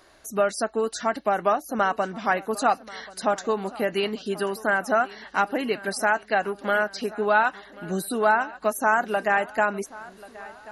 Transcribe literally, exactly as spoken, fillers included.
वर्षको छठ पर्व समापन भएको छ। छठको मुख्य दिन हिजो साँझ आफैले प्रसादका रूपमा ठेकुवा, भुसुवा, कसार लगायतका